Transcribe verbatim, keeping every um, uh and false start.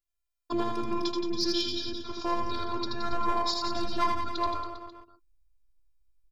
One of the most musicians who performed there were Diana Ross and Yvonne Madonna.